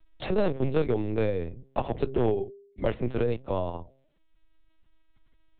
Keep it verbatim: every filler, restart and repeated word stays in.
최근에 본 적이 없는데 아 갑자기 또 말씀 들으니까